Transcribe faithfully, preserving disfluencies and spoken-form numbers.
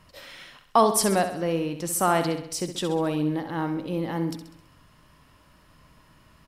ultimately decided to join um, in and